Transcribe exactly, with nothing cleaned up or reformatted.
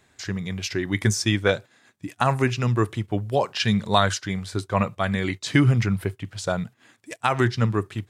streaming industry, we can see that the average number of people watching live streams has gone up by nearly two hundred fifty percent. The average number of people